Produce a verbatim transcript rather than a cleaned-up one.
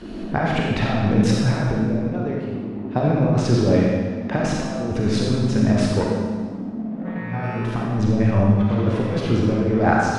After a time, it so happened that another king, having lost his way, passed by with his servants and escort. How he would find his way home, for the forest was very vast.